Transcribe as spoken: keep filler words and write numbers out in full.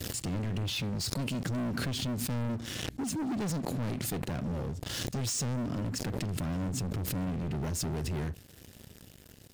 standard issue, squeaky clean Christian film. This movie doesn't quite fit that mold. There's some unexpected violence and profanity to wrestle with here.